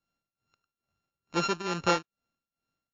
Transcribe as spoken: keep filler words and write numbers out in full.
This will be important.